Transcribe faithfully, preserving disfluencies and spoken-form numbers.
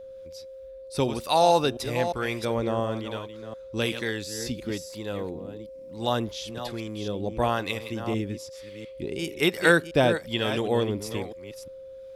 So with all the tampering going on, you know, Lakers secret, you know, lunch between, you know, LeBron, Anthony Davis, it, it irked that, you know, New Orleans team.